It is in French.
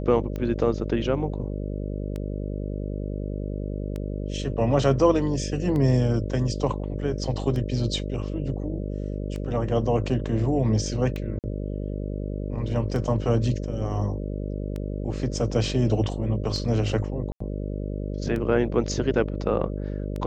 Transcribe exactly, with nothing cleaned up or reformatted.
peu, un peu plus intelligemment, quoi. Je sais pas, moi j'adore les mini-séries, mais euh, t'as une histoire complète sans trop d'épisodes superflus, du coup, tu peux la regarder en quelques jours, mais c'est vrai que on devient peut-être un peu addict à... au fait de s'attacher et de retrouver nos personnages à chaque fois, quoi. C'est vrai, une bonne série, t'as, t'as...